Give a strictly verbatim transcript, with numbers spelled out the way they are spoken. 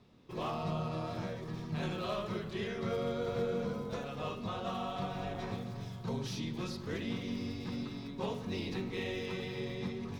Life, and I love her dearer than I love my life. Oh, she was pretty, both neat and gay.